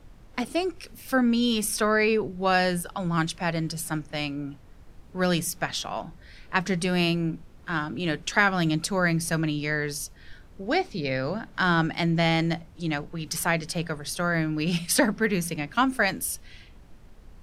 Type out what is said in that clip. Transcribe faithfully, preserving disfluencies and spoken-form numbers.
I think for me, Story was a launchpad into something really special. After doing, um, you know, traveling and touring so many years with you, um, and then, you know, we decided to take over Story and we started producing a conference.